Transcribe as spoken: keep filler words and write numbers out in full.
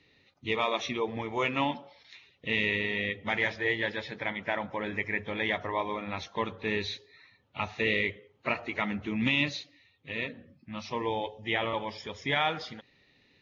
llevado ha sido muy bueno. Eh, varias de ellas ya se tramitaron por el decreto ley aprobado en las Cortes hace prácticamente un mes. Eh, no solo diálogo social, sino